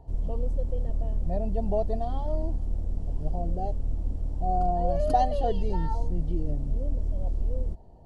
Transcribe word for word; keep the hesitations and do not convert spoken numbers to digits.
Bangus na tinapa. Meron dyan bote ng, what do you call that? Uh, Spanish sardines ni G M. Yun, masarap yun.